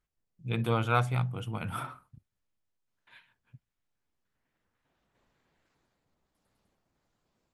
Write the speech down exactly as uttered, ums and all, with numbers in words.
Dentro de desgracia, pues bueno.